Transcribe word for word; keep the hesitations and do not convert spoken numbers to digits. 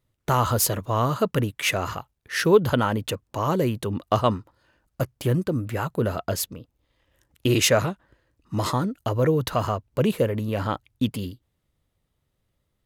ताः सर्वाः परीक्षाः, शोधनानि च पालयितुम् अहम् अत्यन्तं व्याकुलः अस्मि। एषः महान् अवरोधः परिहरणीयः इति।